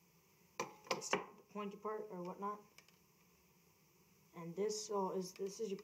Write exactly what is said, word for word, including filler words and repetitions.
stick the pointy part or whatnot. And this so is this is your